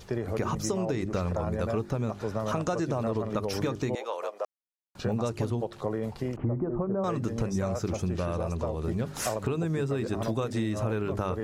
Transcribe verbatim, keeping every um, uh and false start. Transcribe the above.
이렇게 합성되어 있다는 겁니다. 그렇다면 한 가지 단어로 딱 축약되기가 어렵다. 뭔가 계속 길게 설명하는 듯한 뉘앙스를 준다라는 거거든요. 그런 의미에서 이제 두 가지 사례를 다